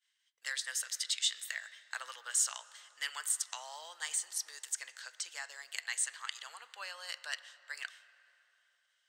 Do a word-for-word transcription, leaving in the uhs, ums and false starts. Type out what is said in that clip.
There's no substitutions there. Add a little bit of salt. And then once it's all nice and smooth, it's going to cook together and get nice and hot. You don't want to boil it, but bring it